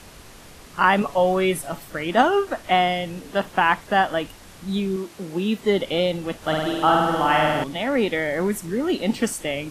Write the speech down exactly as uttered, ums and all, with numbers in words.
I'm always afraid of, and the fact that, like, you weaved it in with, like, the unreliable narrator, it was really interesting.